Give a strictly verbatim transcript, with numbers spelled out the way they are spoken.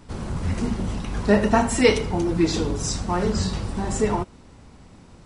That's it on the visuals, right? That's it on